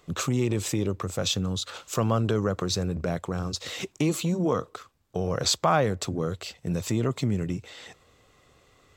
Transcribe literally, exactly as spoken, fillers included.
creative theater professionals from underrepresented backgrounds. If you work or aspire to work in the theater community,